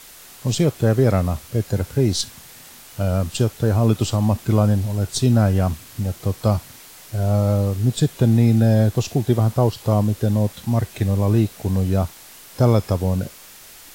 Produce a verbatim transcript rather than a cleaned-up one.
On sijoittajavieraana Peter Friis. Sijoittaja hallitusammattilainen olet sinä ja, ja tota, ää, nyt sitten niin tuossa kuultiin vähän taustaa, miten olet markkinoilla liikkunut ja tällä tavoin.